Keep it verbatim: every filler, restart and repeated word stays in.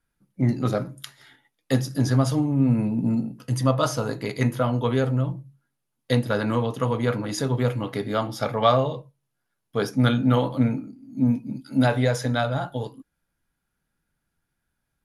O sea, encima, son, encima pasa de que entra un gobierno, entra de nuevo otro gobierno, y ese gobierno que, digamos, ha robado, pues no, no nadie hace nada, o